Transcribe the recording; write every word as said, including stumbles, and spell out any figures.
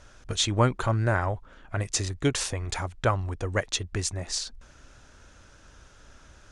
But she won't come now, and it is a good thing to have done with the wretched business.